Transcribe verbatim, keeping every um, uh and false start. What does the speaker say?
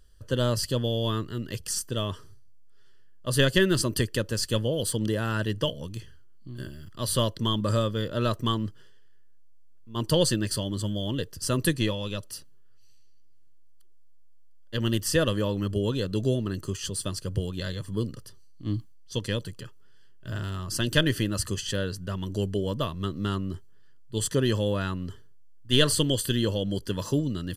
att det där ska vara en, en extra... Alltså jag kan ju nästan tycka att det ska vara som det är idag. Mm. Alltså att man behöver, eller att man man tar sin examen som vanligt. Sen tycker jag att är man intresserad av jag med båge, då går man en kurs hos Svenska Bågjägarförbundet. Mm. Så kan jag tycka. Uh, sen kan det ju finnas kurser där man går båda, men, men då ska du ju ha en, dels så måste du ju ha motivationen